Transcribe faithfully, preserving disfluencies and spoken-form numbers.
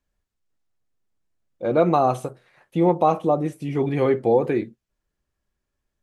Era massa. Tinha uma parte lá desse de jogo de Harry Potter